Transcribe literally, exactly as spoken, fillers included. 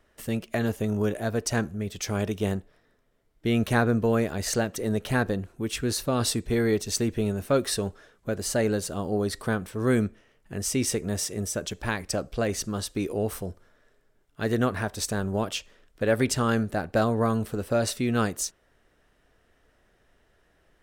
think anything would ever tempt me to try it again. Being cabin boy, I slept in the cabin, which was far superior to sleeping in the forecastle, where the sailors are always cramped for room, and seasickness in such a packed-up place must be awful. I did not have to stand watch, but every time that bell rung for the first few nights,